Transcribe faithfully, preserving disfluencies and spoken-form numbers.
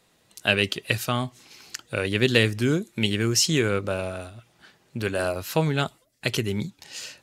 avec F un, euh, il y avait de la F deux, mais il y avait aussi euh, bah, de la Formule un Academy.